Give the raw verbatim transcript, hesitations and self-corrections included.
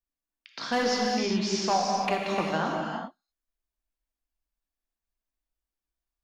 treize mille cent quatre-vingts,